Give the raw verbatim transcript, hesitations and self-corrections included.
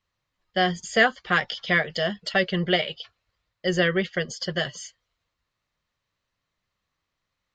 The "South Park" character Token Black is a reference to this.